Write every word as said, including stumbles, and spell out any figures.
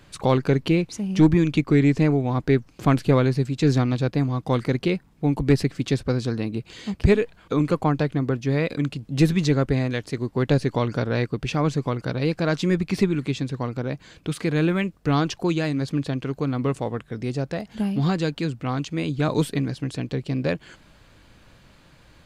Call करके जो भी उनकी क्वेरीज हैं वो वहाँ पे फंड्स के हवाले से फीचर्स जानना चाहते हैं, वहाँ कॉल करके वो उनको बेसिक फीचर्स पता चल जाएंगे। okay. फिर उनका कॉन्टैक्ट नंबर जो है उनकी जिस भी जगह पे है, लेट्स से कोई कोयटा से कॉल कर रहा है, कोई पेशावर से कॉल कर रहा है या कराची में भी किसी भी लोकेशन से कॉल कर रहा है, तो उसके रेलेवेंट ब्रांच को या इन्वेस्टमेंट सेंटर को नंबर फॉरवर्ड कर दिया जाता है। right. वहाँ जाके उस ब्रांच में या उस इन्वेस्टमेंट सेंटर के अंदर